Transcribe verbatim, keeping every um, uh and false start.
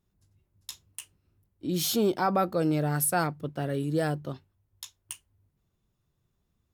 Isii agbakọnyere asaa pụtara iri atọ.